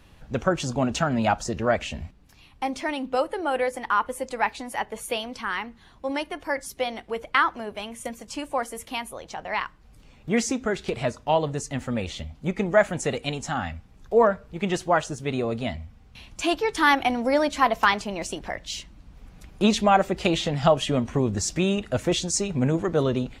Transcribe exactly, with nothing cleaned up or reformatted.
the perch is going to turn in the opposite direction. And turning both the motors in opposite directions at the same time will make the perch spin without moving, since the two forces cancel each other out. Your C-Perch kit has all of this information. You can reference it at any time, or you can just watch this video again. Take your time and really try to fine-tune your C-Perch. Each modification helps you improve the speed, efficiency, maneuverability,